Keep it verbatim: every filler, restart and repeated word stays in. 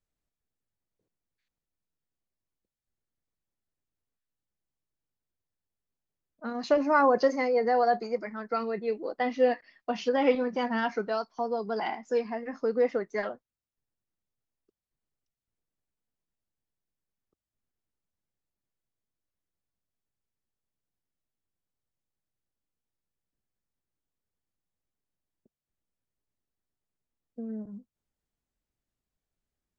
嗯，说实话，我之前也在我的笔记本上装过第五，但是我实在是用键盘和鼠标操作不来，所以还是回归手机了。嗯。